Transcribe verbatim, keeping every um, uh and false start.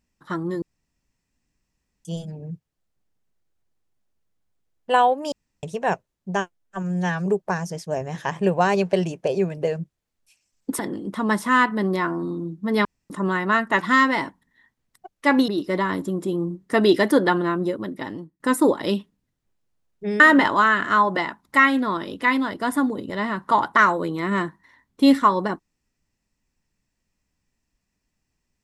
ครั้งหนึ่งจริงแล้วมีไหนที่แบบดำน้ำดูปลาสวยๆไหมคะหรือว่ายังเป็นหลีเป๊ะอยู่เหมือนเดิมสันธรรมชาติมันยังมันยังทำลายมากแต่ถ้าแบบกระบี่ก็ได้จริงๆกระบี่ก็จุดดำน้ำเยอะเหมือนกันก็สวยอืถ้าแบบมว่าเอาแบบใกล้หน่อยใกล้หน่อยก็สมุยก็ได้ค่ะเกาะเต่าอย่างเงี้ยค่ะที่เขาแบบ